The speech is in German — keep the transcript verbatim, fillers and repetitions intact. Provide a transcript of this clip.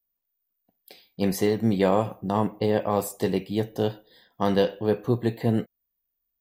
Im selben Jahr nahm er als Delegierter an der Republican